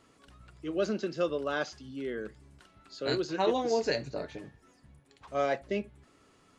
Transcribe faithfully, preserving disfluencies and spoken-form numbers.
It wasn't until the last year. So uh, it was. How it long was, was it in production? Uh, I think